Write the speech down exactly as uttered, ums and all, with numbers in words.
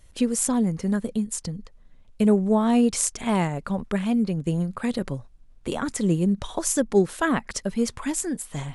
She was silent another instant, in a wide stare comprehending the incredible, the utterly impossible fact of his presence there.